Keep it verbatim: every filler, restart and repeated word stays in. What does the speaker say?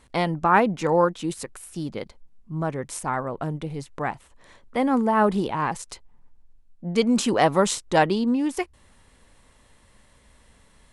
"And by George, you succeeded," muttered Cyril under his breath. Then aloud he asked, "Didn't you ever study music?"